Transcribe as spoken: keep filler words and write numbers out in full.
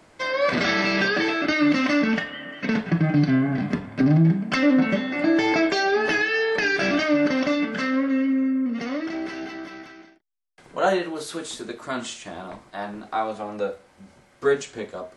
What I did was switch to the Crunch channel, and I was on the bridge pickup